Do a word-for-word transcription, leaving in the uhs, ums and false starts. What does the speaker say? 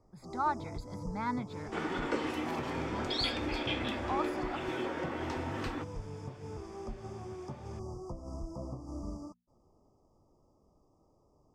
Dodgers as manager of the baseball. Also